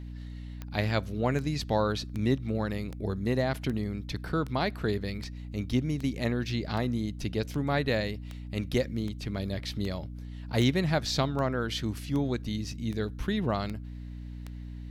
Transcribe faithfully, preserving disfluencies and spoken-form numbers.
I have one of these bars mid-morning or mid-afternoon to curb my cravings and give me the energy I need to get through my day and get me to my next meal. I even have some runners who fuel with these either pre-run